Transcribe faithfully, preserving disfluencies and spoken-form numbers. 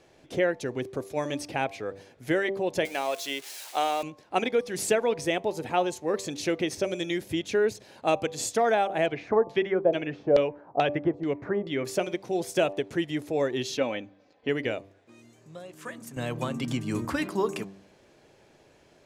character with performance capture. Very cool technology. Um, I'm going to go through several examples of how this works and showcase some of the new features. Uh, but to start out, I have a short video that I'm going to show uh, to give you a preview of some of the cool stuff that Preview four is showing. Here we go. My friends and I wanted to give you a quick look at